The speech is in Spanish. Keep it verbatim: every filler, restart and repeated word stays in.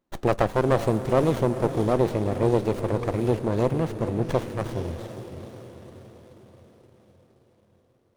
Las plataformas centrales son populares en las redes de ferrocarriles modernos por muchas razones.